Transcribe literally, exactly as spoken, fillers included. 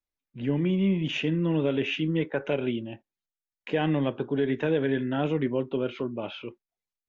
Gli ominidi discendono dalle scimmie catarrine, che hanno la peculiarità di avere il naso rivolto verso il basso.